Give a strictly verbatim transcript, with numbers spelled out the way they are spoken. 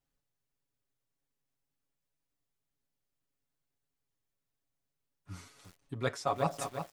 I Black Sabbath?